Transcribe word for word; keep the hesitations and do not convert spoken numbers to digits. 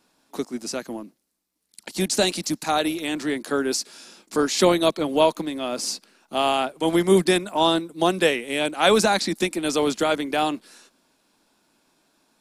quickly the second one. A huge thank you to Patty, Andrea, and Curtis for showing up and welcoming us uh, when we moved in on Monday. And I was actually thinking as I was driving down